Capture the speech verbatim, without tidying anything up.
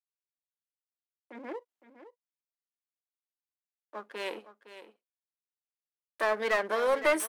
Ujú, ujú. Okey, okey. ¿Estás mirando dónde es?